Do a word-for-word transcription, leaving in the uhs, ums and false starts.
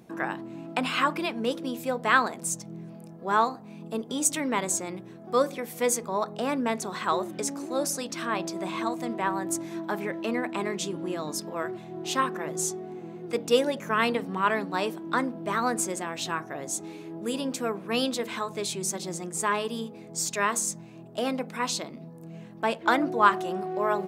And how can it make me feel balanced? Well, in Eastern medicine, both your physical and mental health is closely tied to the health and balance of your inner energy wheels, or chakras. The daily grind of modern life unbalances our chakras, leading to a range of health issues such as anxiety, stress, and depression. By unblocking or